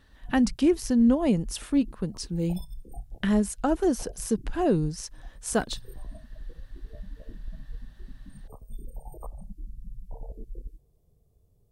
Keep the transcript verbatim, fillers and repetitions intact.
and gives annoyance frequently, as others suppose such